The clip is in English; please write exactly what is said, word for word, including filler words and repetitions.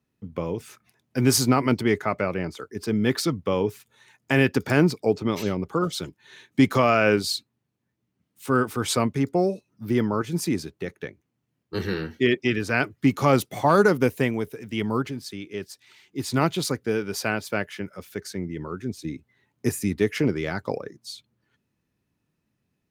Both. And this is not meant to be a cop-out answer. It's a mix of both, and it depends ultimately on the person, because for for some people, the emergency is addicting. Mm-hmm. It it is that because part of the thing with the emergency, it's it's not just like the the satisfaction of fixing the emergency, it's the addiction of the accolades.